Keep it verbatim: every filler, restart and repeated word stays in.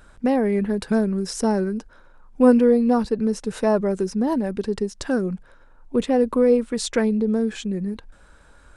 Mary in her turn was silent, wondering not at Mister Fairbrother's manner, but at his tone, which had a grave, restrained emotion in it.